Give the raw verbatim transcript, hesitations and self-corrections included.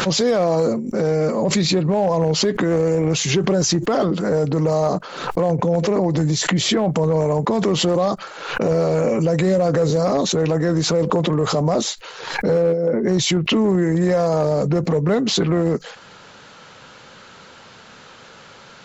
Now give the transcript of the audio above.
Français a euh, officiellement annoncé que le sujet principal euh, de la rencontre ou de discussion pendant la rencontre sera euh, la guerre à Gaza, c'est la guerre d'Israël contre le Hamas. Euh, et surtout, il y a deux problèmes, c'est le